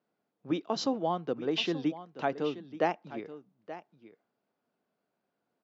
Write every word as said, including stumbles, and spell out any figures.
We also won the Malaysia League title that year.